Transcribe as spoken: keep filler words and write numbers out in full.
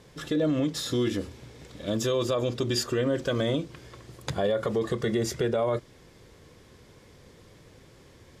Porque ele é muito sujo. Antes eu usava um Tube Screamer também. Aí acabou que eu peguei esse pedal aqui.